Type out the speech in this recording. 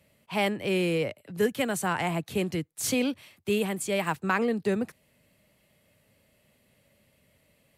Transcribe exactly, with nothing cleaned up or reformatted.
Han øh, vedkender sig at have kendt til det. Han siger, at jeg har haft manglende dømme.